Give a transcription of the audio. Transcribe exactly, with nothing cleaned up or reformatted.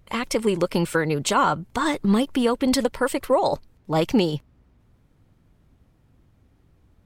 actively looking for a new job, but might be open to the perfect role, like me.